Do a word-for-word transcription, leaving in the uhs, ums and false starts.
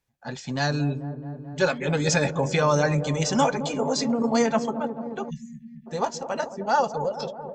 Al final, yo también no hubiese desconfiado de alguien que me dice, no, tranquilo, vos si no, no me voy a transformar. No, te vas a parar, si vas a